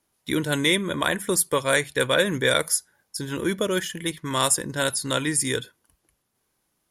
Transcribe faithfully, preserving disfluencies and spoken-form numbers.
Die Unternehmen im Einflussbereich der Wallenbergs sind in überdurchschnittlichem Maße internationalisiert.